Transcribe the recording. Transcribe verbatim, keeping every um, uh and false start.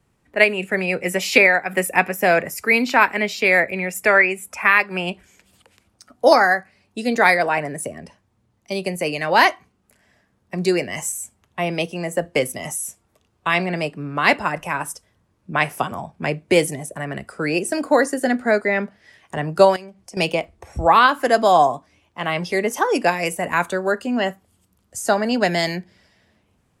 that I need from you is a share of this episode, a screenshot and a share in your stories, tag me, or you can draw your line in the sand and you can say, you know what? I'm doing this. I am making this a business. I'm going to make my podcast my funnel, my business, and I'm going to create some courses in a program and I'm going to make it profitable. And I'm here to tell you guys that after working with so many women